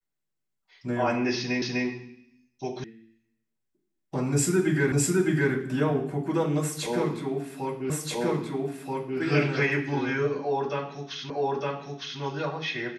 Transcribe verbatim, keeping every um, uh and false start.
Ne o? Annesinin koku. Annesi de bir garip, annesi de bir garipti ya. O kokudan nasıl O, çıkartıyor? O farklı, nasıl o çıkartıyor? O farklı yani hırkayı hakikaten. buluyor. Oradan kokusunu, oradan kokusunu alıyor ama şey